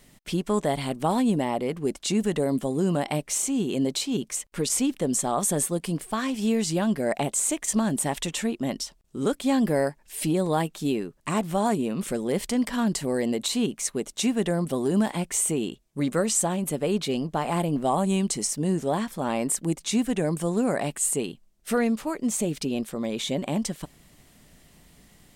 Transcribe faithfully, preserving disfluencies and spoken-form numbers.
People that had volume added with Juvederm Voluma X C in the cheeks perceived themselves as looking five years younger at six months after treatment. Look younger, feel like you. Add volume for lift and contour in the cheeks with Juvederm Voluma X C. Reverse signs of aging by adding volume to smooth laugh lines with Juvederm Volure X C. For important safety information and to